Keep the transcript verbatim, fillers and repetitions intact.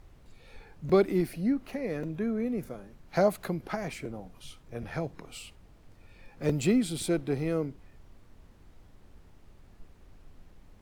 But if you can do anything, have compassion on us and help us. And Jesus said to him,